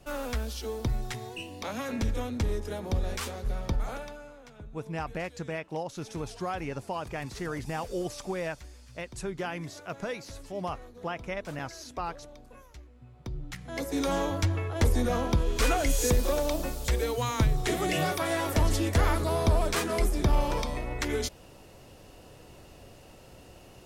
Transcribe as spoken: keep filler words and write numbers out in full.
show. My hand it on the tremor like Chaka. With now back-to-back losses to Australia, the five-game series now all square at two games apiece. Former Black Cap and now Sparks.